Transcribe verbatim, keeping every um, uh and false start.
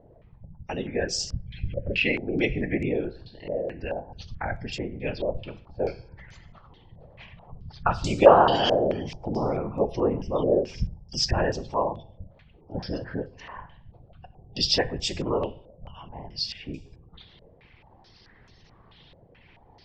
I know you guys appreciate me making the videos, and uh, I appreciate you guys watching. So I'll see you guys tomorrow, hopefully, as long as the sky doesn't fall. Just check with Chicken Little. Oh man, this sheep.